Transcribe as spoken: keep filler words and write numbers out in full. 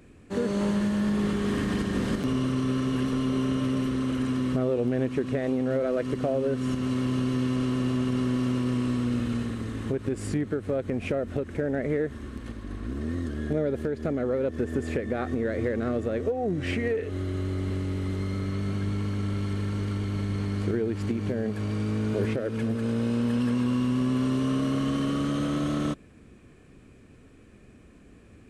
My little miniature canyon road, I like to call this. With this super fucking sharp hook turn right here. I remember the first time I rode up this, this shit got me right here, and I was like, oh shit! It's a really steep turn, or sharp turn.